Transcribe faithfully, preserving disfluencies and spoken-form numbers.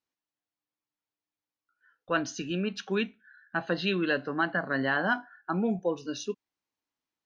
Quan sigui mig cuit, afegiu-hi la tomata ratllada amb un pols de sucre.